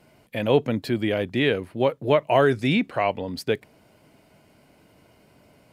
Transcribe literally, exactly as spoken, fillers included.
and open to the idea of what, what are the problems that